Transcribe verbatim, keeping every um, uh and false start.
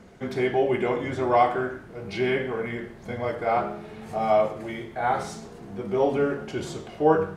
Table, we don't use a rocker, a jig, or anything like that. Uh, we ask the builder to support